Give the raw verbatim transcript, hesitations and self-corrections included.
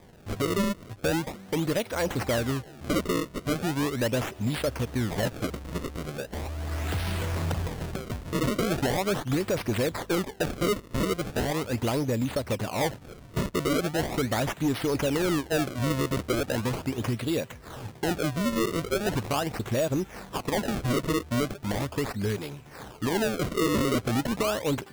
Und um direkt einzusteigen, sprechen wir über das Lieferketten-Gesetz. Des Jahres gilt das Gesetz und es führt viele Fragen entlang der Lieferkette auf. Wie bedeutet das zum Beispiel für Unternehmen und wie wird es dort am besten integriert? Und um diese und ähnliche Fragen zu klären, spreche ich heute mit Markus Löning. Löning ist ehemaliger Politiker und